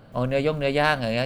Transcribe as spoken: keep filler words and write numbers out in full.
เอาเนื้อย่างเนื้อย่างอย่างเงี้ย